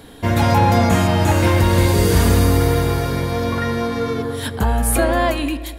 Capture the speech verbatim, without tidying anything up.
I say